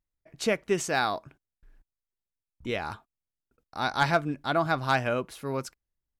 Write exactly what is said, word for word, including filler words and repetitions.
check this out. Yeah. I, I have I don't have high hopes for what's